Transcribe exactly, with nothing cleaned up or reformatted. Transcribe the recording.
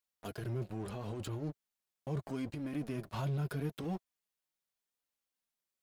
اگر میں بوڑھا ہو جاؤں اور کوئی بھی میری دیکھ بھال نہ کرے تو؟